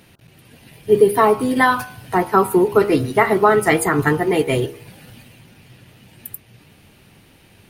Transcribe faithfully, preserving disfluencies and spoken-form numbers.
你哋快啲啦!大舅父佢哋而家喺灣仔站等緊你哋